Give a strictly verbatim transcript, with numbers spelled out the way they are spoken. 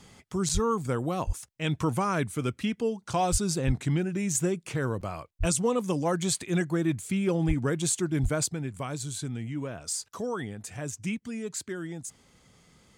preserve their wealth, and provide for the people, causes, and communities they care about. As one of the largest integrated fee-only registered investment advisors in the U S, Corient has deeply experienced